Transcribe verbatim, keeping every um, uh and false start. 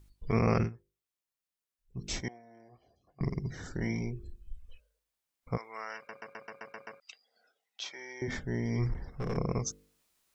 one, two, three, four, one, two, three, four.